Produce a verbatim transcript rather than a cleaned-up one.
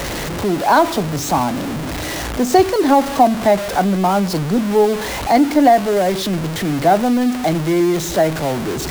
pulled out of the signing. The Second Health Compact undermines the goodwill and collaboration between government and various stakeholders.